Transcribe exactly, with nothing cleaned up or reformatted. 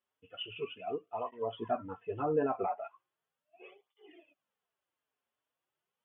Comunicació Social a la Universitat Nacional de La Plata.